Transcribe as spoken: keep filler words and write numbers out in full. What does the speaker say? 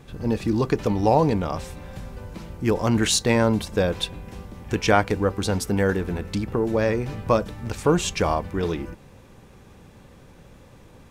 And if you look at them long enough, you'll understand that the jacket represents the narrative in a deeper way, but the first job really